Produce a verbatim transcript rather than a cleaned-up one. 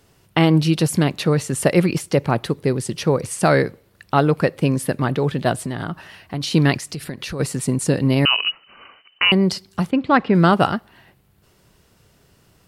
And you just make choices. So every step I took, there was a choice. So I look at things that my daughter does now, and she makes different choices in certain areas. And I think, like your mother,